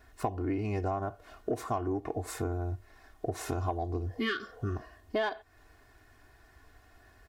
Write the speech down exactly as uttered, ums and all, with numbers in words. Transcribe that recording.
van beweging gedaan heb, of gaan lopen of, uh, of uh, gaan wandelen. Ja. Hm. ja.